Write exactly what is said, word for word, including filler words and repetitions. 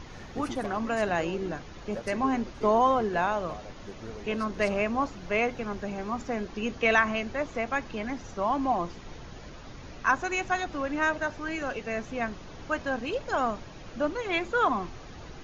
escuche el nombre de la isla, que estemos en todos lados, que nos dejemos ver, que nos dejemos sentir, que la gente sepa quiénes somos. Hace diez años tú venías a Estados Unidos y te decían, Puerto Rico, ¿dónde es eso?